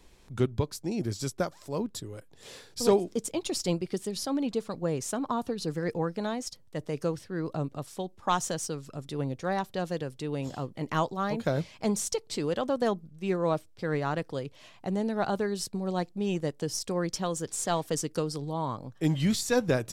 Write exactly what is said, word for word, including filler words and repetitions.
good books need. It's just that flow to it. Well, so it's, it's interesting because there's so many different ways. Some authors are very organized, that they go through a, a full process of, of doing a draft of it, of doing a, an outline, okay. and stick to it, although they'll veer off periodically. And then there are others more like me that the story tells itself as it goes along. And you said that